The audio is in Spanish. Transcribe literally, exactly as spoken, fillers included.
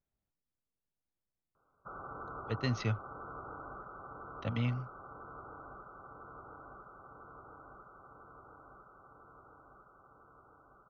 Competencia. También.